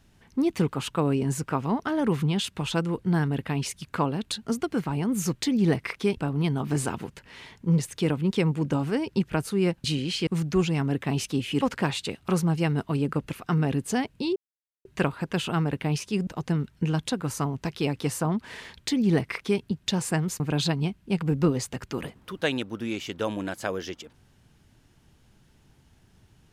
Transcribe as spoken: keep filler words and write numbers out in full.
Nie tylko szkołę językową, ale również poszedł na amerykański college, zdobywając z czyli lekkie, pełnie nowy zawód. Jest kierownikiem budowy i pracuje dziś w dużej amerykańskiej firmie. W podcaście rozmawiamy o jego w Ameryce i trochę też o amerykańskich, o tym, dlaczego są takie, jakie są, czyli lekkie i czasem wrażenie, jakby były z tektury. Tutaj nie buduje się domu na całe życie.